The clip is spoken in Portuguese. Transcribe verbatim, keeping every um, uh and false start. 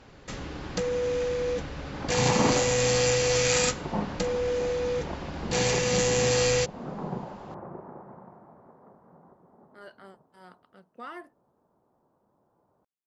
A, a, a, a quarta